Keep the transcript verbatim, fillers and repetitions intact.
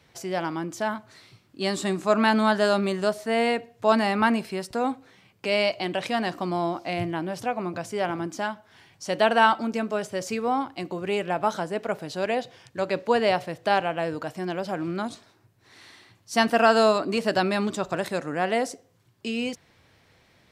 Castilla-La Mancha, y en su informe anual de dos mil doce pone de manifiesto que en regiones como en la nuestra, como en Castilla-La Mancha, se tarda un tiempo excesivo en cubrir las bajas de profesores, lo que puede afectar a la educación de los alumnos. Se han cerrado, dice también, muchos colegios rurales y